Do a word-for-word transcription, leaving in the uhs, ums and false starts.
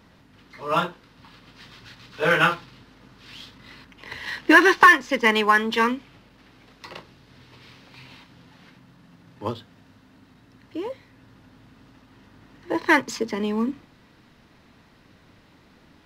All right. Fair enough. You ever fancied anyone, John? What? You? Ever fancied anyone?